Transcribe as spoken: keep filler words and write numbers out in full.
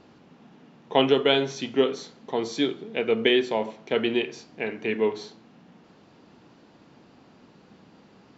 contraband cigarettes concealed at the base of cabinets and tables